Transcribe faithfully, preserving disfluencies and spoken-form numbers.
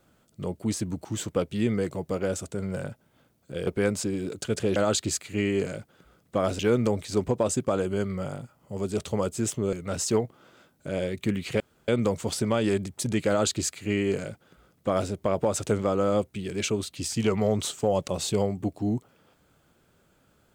Donc oui, c'est beaucoup sur papier, mais comparé à certaines euh, européennes, c'est très, très large qui se crée euh, par les jeunes. Donc ils n'ont pas passé par les mêmes, euh, on va dire, traumatismes de nation euh, que l'Ukraine. Donc forcément, il y a des petits décalages qui se créent euh, par, par rapport à certaines valeurs. Puis il y a des choses qu'ici, le monde font attention beaucoup.